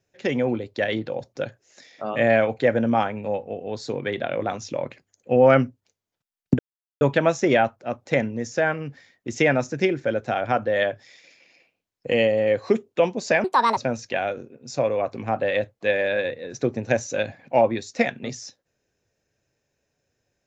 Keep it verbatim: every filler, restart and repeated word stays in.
kring olika idrotter ja. eh, och evenemang och, och, och så vidare och landslag. Och då kan man se att, att tennisen vid senaste tillfället här hade eh, sjutton procent av alla svenskar sa då att de hade ett eh, stort intresse av just tennis.